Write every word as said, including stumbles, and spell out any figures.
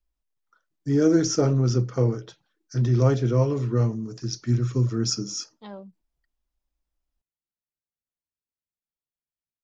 The other son was a poet, and delighted all of Rome with his beautiful verses. Oh.